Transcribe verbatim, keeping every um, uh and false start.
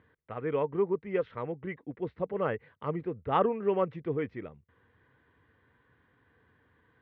তাদের অগ্রগতি আর সামগ্রিক উপস্থাপনায় আমি তো দারুণ রোমাঞ্চিত হয়েছিলাম।